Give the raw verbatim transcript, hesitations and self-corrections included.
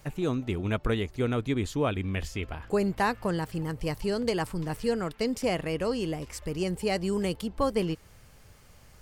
de una proyección audiovisual inmersiva. Cuenta con la financiación de la Fundación Hortensia Herrero y la experiencia de un equipo de